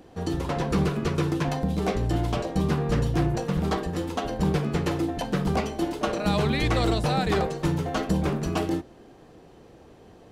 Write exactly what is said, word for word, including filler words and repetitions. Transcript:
Raulito Rosario.